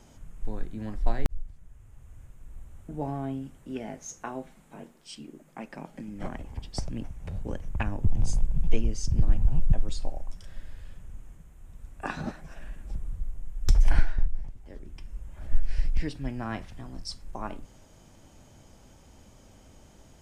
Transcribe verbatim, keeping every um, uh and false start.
What, you wanna fight? Why, yes, I'll fight you. I got a knife. Just let me pull it out. It's the biggest knife I ever saw. Uh, uh, there we go. Here's my knife. Now let's fight.